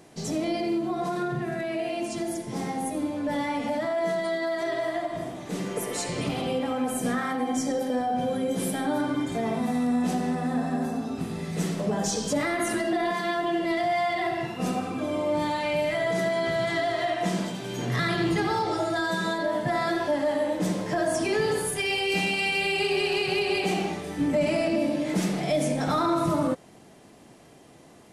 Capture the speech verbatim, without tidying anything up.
Didn't want to raise, just passing by her, so she painted on a smile and took up with some clown, while she danced without a net on the wire. I know a lot about her, 'cause you see, baby, it's an awful